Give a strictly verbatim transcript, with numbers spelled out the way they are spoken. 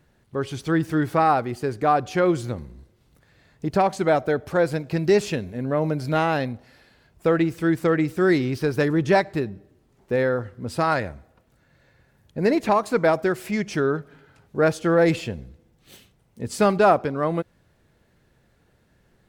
Verses three through five, he says, God chose them. He talks about their present condition in Romans nine, thirty through thirty-three. He says they rejected their Messiah. And then he talks about their future restoration. It's summed up in Romans.